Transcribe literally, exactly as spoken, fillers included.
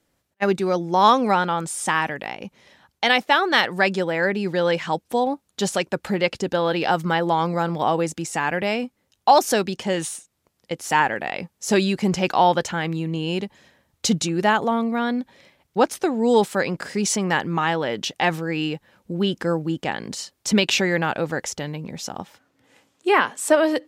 I would do a long run on Saturday. And I found that regularity really helpful, just like the predictability of my long run will always be Saturday. Also because it's Saturday, so you can take all the time you need to do that long run. What's the rule for increasing that mileage every week or weekend to make sure you're not overextending yourself? Yeah, so